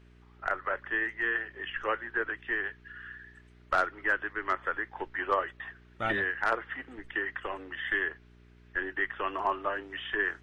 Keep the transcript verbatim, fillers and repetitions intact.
البته یه اشکالی داره که برمیگرده به مسئله کپی رایت. بله. که هر فیلمی که اکران میشه، یعنی اکران آنلاین میشه